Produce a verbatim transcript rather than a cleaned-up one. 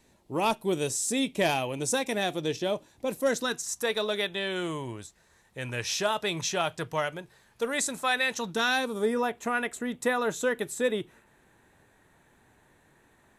rock with a sea cow in the second half of the show, but first let's take a look at news. In the shopping shock department, the recent financial dive of the electronics retailer Circuit City